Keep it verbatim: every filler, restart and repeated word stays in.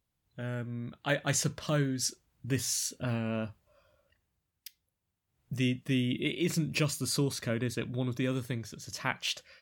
Um, I, I suppose this uh, the the it isn't just the source code, is it? One of the other things that's attached